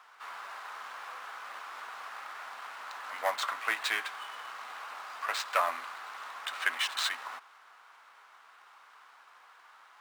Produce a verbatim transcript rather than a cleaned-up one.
And once completed, press Done to finish the sequence.